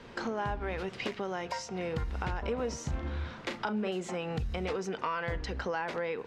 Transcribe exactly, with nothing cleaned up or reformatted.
collaborate with people like Snoop. Uh, it was amazing, and it was an honor to collaborate